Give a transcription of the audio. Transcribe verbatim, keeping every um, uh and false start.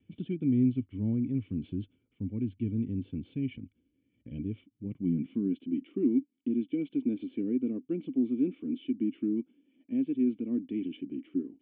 constitute the means of drawing inferences from what is given in sensation, and if what we infer is to be true, it is just as necessary that our principles of inference should be true as it is that our data should be true.